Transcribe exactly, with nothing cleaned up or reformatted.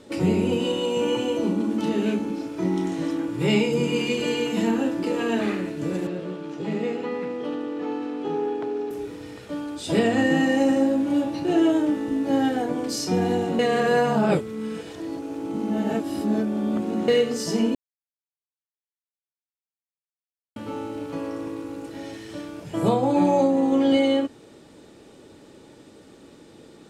May have gathered there, cherubim and seraphim, they sing. Only